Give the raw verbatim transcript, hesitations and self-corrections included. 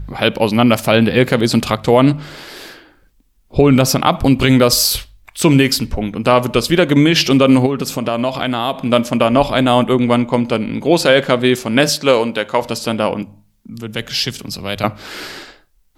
halb auseinanderfallende L K Ws und Traktoren, holen das dann ab und bringen das zum nächsten Punkt. Und da wird das wieder gemischt und dann holt es von da noch einer ab und dann von da noch einer und irgendwann kommt dann ein großer L K W von Nestle und der kauft das dann da und wird weggeschifft und so weiter.